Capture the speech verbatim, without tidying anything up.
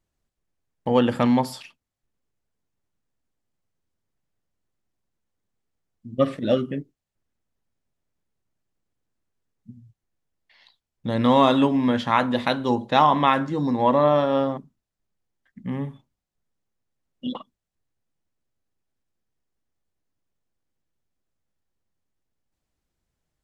هو اللي خان مصر. ضاف في الأول كده. لأن هو قال لهم مش هعدي حد وبتاع، أما عديهم من ورا. مم.